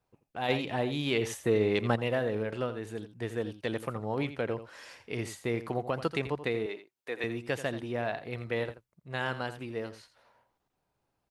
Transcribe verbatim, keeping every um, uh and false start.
Hay, hay este, manera de verlo desde el, desde el teléfono móvil, pero este, ¿como cuánto tiempo te, te dedicas al día en ver nada más videos?